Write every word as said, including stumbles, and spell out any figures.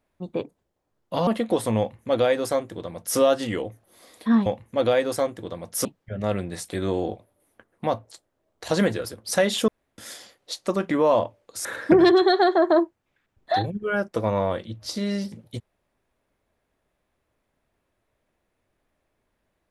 見て。ああ、結構その、まあ、ガイドさんってことは、まあ、ツアー事業はい。の、まあ、ガイドさんってことは、まあ、ツアーにはなるんですけど、まあ、初めてですよ。最初知ったときは、どんぐらいだったかな？ いち、